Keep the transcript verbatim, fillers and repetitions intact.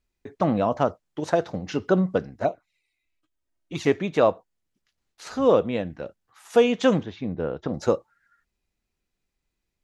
动摇他独裁统治根本的一些比较侧面的非政治性的政策，